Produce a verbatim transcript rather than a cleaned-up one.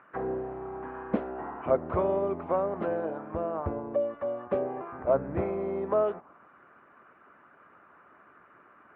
הכל כבר נאמר, אני מרגיש